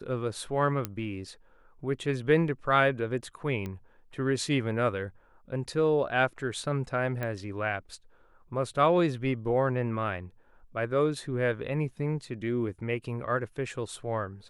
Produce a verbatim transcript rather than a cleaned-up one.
of a swarm of bees, which has been deprived of its queen, to receive another, until after some time has elapsed, must always be borne in mind by those who have anything to do with making artificial swarms.